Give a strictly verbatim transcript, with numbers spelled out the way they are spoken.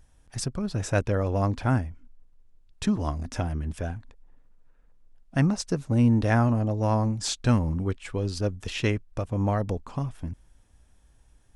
I suppose I sat there a long time. Too long a time, in fact. I must have lain down on a long stone which was of the shape of a marble coffin.